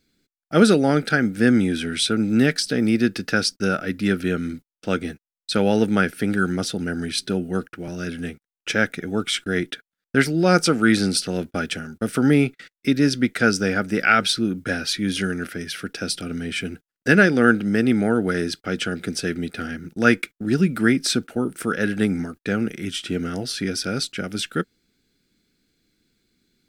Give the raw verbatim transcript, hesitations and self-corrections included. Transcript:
I was a longtime Vim user, so next I needed to test the IdeaVim plugin, so all of my finger muscle memory still worked while editing. Check, it works great. There's lots of reasons to love PyCharm, but for me, it is because they have the absolute best user interface for test automation. Then I learned many more ways PyCharm can save me time, like really great support for editing Markdown, H T M L, C S S, JavaScript.